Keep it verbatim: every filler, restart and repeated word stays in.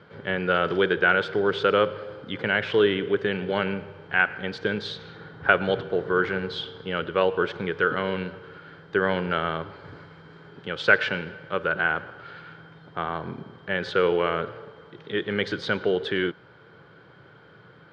and uh, the way the data store is set up, you can actually, within one app instance, have multiple versions. You know, developers can get their own, their own, uh, you know, section of that app, um, and so uh, it, it makes it simple to